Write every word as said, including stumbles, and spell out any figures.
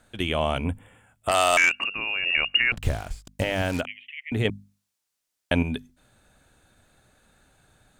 on uh, podcast and him and